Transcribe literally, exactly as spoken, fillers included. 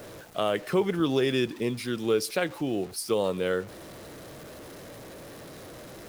Uh, COVID-related injured list. Chad Kuhl still on there.